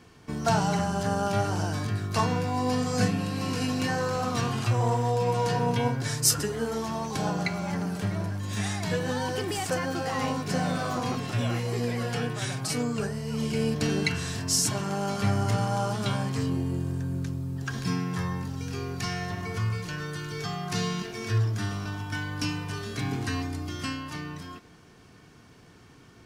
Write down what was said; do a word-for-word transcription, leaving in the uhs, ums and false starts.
But only a cold, still light. It fell down here to lay beside you.